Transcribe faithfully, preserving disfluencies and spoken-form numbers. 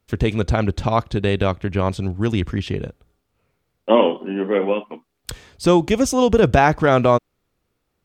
for taking the time to talk today, Doctor Johnson. Really appreciate it. Oh, you're very welcome. So give us a little bit of background on